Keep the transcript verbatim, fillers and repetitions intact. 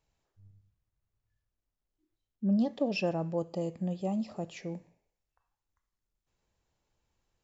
мне тоже работает но я не хочу